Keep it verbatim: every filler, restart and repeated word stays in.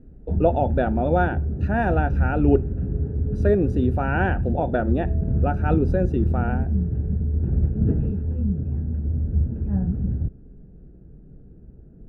เราออกแบบมาว่าถ้าราคาหลุดเส้นสีฟ้าผมออกแบบอย่างเงี้ยราคาหลุดเส้นสีฟ้า